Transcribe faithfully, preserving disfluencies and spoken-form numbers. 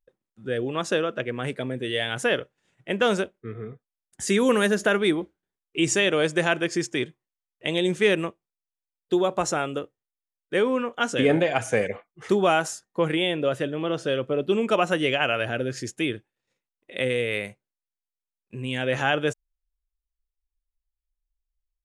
de uno a cero hasta que mágicamente llegan a cero. Entonces, uh-huh. si uno es estar vivo y cero es dejar de existir, en el infierno tú vas pasando de uno a cero. Tiende a cero. Tú vas corriendo hacia el número cero, pero tú nunca vas a llegar a dejar de existir. Eh, ni a dejar de